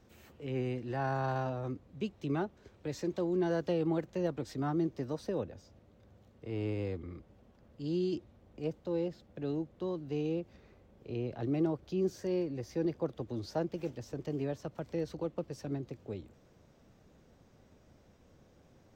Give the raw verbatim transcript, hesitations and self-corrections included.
Eh, la víctima presenta una data de muerte de aproximadamente doce horas. Eh, y esto es producto de eh, al menos quince lesiones cortopunzantes que presentan en diversas partes de su cuerpo, especialmente el cuello.